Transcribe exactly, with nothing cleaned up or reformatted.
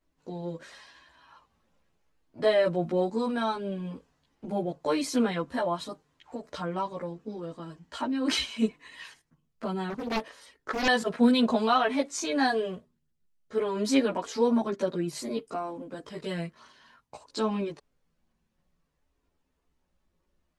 뭐 네, 뭐 먹으면 뭐 먹고 있으면 옆에 와서 꼭 달라 그러고 약간 탐욕이 많아요. 근데 그래서 본인 건강을 해치는 그런 음식을 막 주워 먹을 때도 있으니까 근데 되게 걱정이